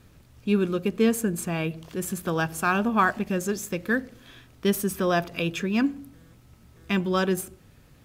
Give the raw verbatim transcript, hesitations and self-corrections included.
you would look at this and say, this is the left side of the heart because it's thicker. This is the left atrium, and blood is